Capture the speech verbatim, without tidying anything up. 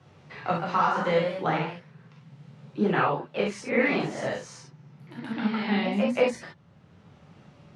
of positive, like, you know, experiences. Okay. It's, it's